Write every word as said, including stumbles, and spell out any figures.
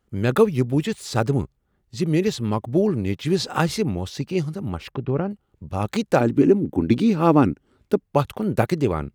مےٚ گوٚو یہ بوٗزتھ صدمہ ز میٛٲنس مقبول نیٚچوس آسہ موسیقی ہنٛز مشق دوران باقٕے طٲلب علم غنڈگی ہاوان تہٕ پتھ کُن دکہٕ دِوان۔